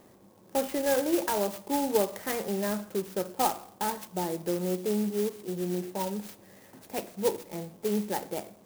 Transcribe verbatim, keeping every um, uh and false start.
Fortunately, our school were kind enough to support us by donating used uniforms, textbooks and things like that.